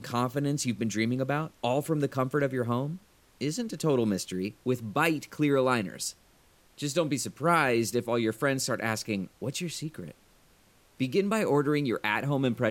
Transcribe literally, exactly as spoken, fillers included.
confidence you've been dreaming about, all from the comfort of your home, isn't a total mystery with Byte clear aligners. Just don't be surprised if all your friends start asking, what's your secret? Begin by ordering your at-home impression